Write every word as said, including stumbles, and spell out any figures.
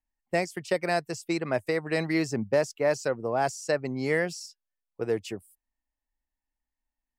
Thanks for checking out this feed of my favorite interviews and best guests over the last seven years. Whether it's your